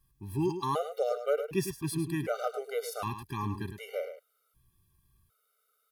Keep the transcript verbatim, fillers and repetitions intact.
وہ عام طور پر کس قسم کے گراہکوں کے ساتھ کام کرتی ہے؟